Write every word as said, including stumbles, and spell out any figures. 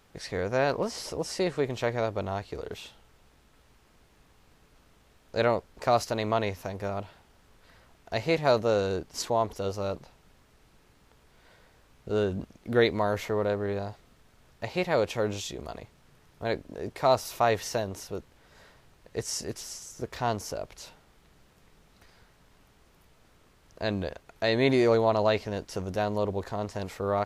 Takes care of that. Let's let's see if we can check out the binoculars. They don't cost any money, thank God. I hate how the swamp does that. The Great Marsh or whatever, yeah. I hate how it charges you money. It, it costs five cents, but it's it's the concept. And I immediately want to liken it to the downloadable content for